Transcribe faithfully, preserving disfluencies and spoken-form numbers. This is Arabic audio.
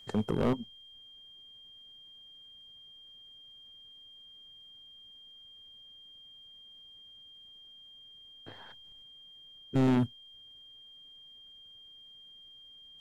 تمام. امم